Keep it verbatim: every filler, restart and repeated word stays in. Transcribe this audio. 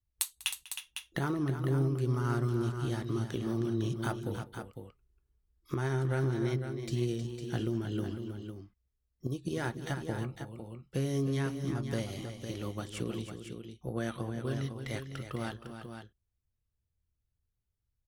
Dano madwong gimaro nyig yat ma kilwongo ni apple ma rangine tye alum alum. Nyig yat apple pe nyak maber i lobo acholi, oweko wele tek tutwal.